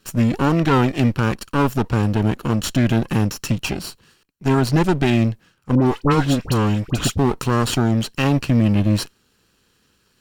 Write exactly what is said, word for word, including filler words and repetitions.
the ongoing impact of the pandemic on students and teachers. There has never been a more urgent time to support classrooms and communities